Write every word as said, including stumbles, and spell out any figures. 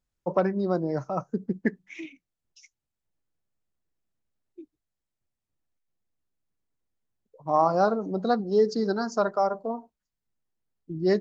ऊपर ही नहीं बनेगा। हाँ यार, मतलब ये चीज है ना सरकार को, ये